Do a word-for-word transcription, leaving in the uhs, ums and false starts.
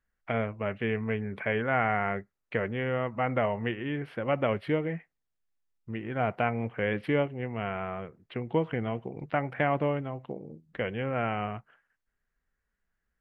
Ờ, bởi vì mình thấy là kiểu như ban đầu Mỹ sẽ bắt đầu trước ấy. Mỹ là tăng thuế trước nhưng mà Trung Quốc thì nó cũng tăng theo thôi, nó cũng kiểu như là